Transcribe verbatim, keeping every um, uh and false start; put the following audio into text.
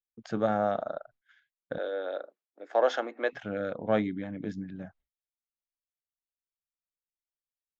وتبقى آآ الفراشة مِيّة متر قريب يعني بإذن الله.